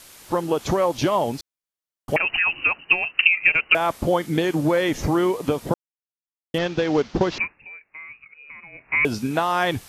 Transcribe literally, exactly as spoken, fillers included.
from Latrell Jones. Half point midway through the first, and they would push as nine.